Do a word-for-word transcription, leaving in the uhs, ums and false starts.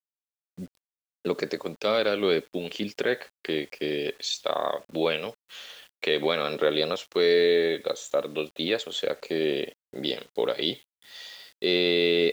Lo que te contaba era lo de Punghill Trek, que, que está bueno, que bueno, en realidad nos puede gastar dos días, o sea que bien, por ahí. Eh,